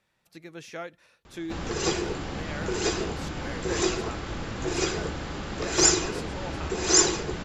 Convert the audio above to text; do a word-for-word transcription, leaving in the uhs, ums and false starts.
to give a shout to the people there. This is all happening.